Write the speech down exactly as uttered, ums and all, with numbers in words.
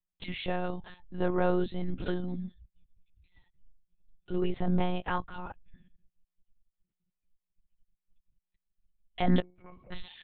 to show the rose in bloom. Louisa May Alcott. End of